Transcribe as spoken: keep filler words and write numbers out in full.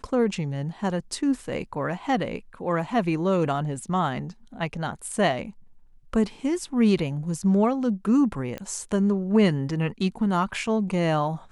clergyman had a toothache or a headache or a heavy load on his mind, I cannot say, but his reading was more lugubrious than the wind in an equinoctial gale,